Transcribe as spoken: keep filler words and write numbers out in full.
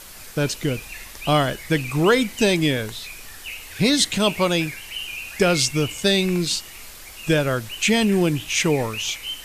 That's good. All right. The great thing is his company does the things that are genuine chores.